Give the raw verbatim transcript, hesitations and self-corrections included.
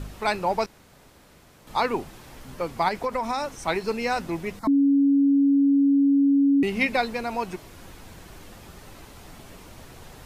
প্ৰায় ন বাজি আৰু বাইকত অহা চাৰিজনীয়া দুৰ্বৃত্ত মিহিৰ ডালমিয়া নামৰ